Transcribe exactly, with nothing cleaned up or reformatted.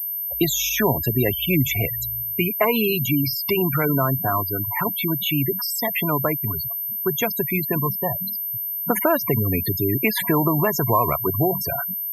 is sure to be a huge hit. The A E G Steam Pro nine thousand helps you achieve exceptional baking results with just a few simple steps. The first thing you'll need to do is fill the reservoir up with water.